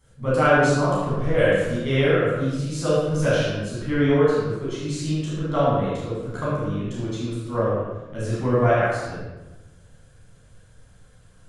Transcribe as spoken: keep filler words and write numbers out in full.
But I was not prepared for the air of easy self-possession and superiority with which he seemed to predominate over the company into which he was thrown, as it were by accident.